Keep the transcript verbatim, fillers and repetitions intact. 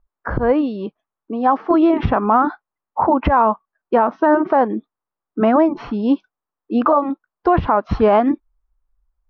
可以，你要复印什么？护照要三份。没问题。一共多少钱？